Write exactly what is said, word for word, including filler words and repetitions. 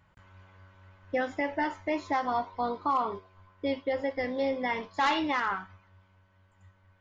He was the first bishop of Hong Kong to visit the mainland China.